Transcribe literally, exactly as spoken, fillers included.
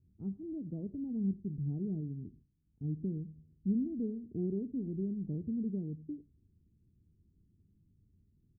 అహల్య గౌతమ మహర్షి భార్య అయింది. అయితే ఇంద్రుడు ఓ రోజు ఉదయం గౌతముడిగా వచ్చి,